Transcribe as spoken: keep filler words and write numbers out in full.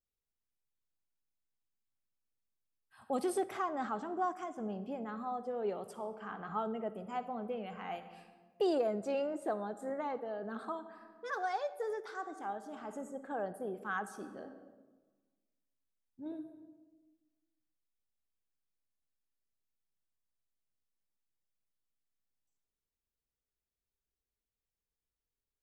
我就是看了，好像不知道看什么影片，然后就有抽卡，然后那个鼎泰丰的店员还闭眼睛什么之类的，然后那我哎，这是他的小游戏，还是是客人自己发起的？嗯，